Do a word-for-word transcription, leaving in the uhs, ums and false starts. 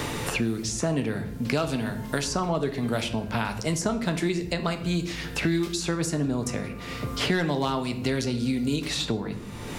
through senator, governor, or some other congressional path. In some countries, it might be through service in the military. Here in Malawi, there's a unique story